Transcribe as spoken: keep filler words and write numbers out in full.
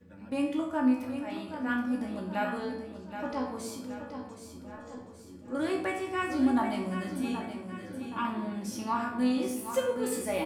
बेंक्ल'कामनि थाखाय रां होदोंमोनब्लाबो खथाखौ सिबो ओरैबायदि गाज्रि मोनामनाय मोनो दि आं सिङाव हाबनो एसेबो गोसो जाया